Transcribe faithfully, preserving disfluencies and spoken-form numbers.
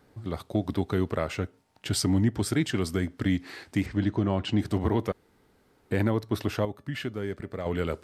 lahko kdo kaj vpraša, če se mu ni posrečilo zdaj pri teh velikonočnih dobrotah. Ena od poslušalk piše, da je pripravljala